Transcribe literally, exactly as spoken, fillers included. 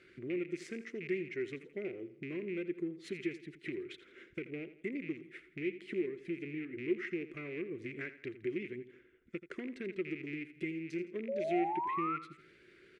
one of the central dangers of all non-medical suggestive cures, that while any belief may cure through the mere emotional power of the act of believing, the content of the belief gains an undeserved appearance of